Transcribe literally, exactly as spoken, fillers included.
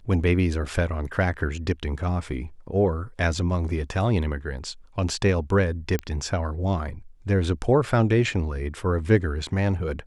when babies are fed on crackers dipped in coffee, or, as among the Italian immigrants, on stale bread dipped in sour wine, there is a poor foundation laid for a vigorous manhood.